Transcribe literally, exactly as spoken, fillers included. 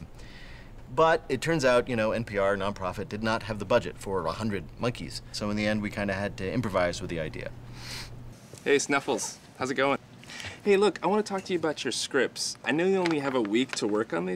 But it turns out, you know, N P R, nonprofit, did not have the budget for a hundred monkeys. So in the end, we kind of had to improvise with the idea. Hey, Snuffles. How's it going? Hey, look, I want to talk to you about your scripts. I know you only have a week to work on these.